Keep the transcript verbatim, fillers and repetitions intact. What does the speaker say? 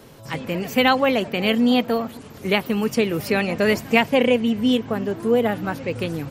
Al tener, ser abuela y tener nietos le hace mucha ilusión y entonces te hace revivir cuando tú eras más pequeño.